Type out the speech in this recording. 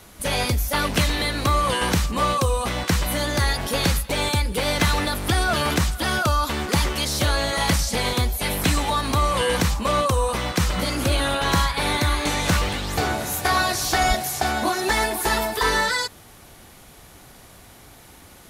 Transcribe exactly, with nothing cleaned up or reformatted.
Dance, so give me more, more, till I can't stand. Get on the floor, floor, like it's your last chance. If you want more, more, then here I am. Starships were meant to fly.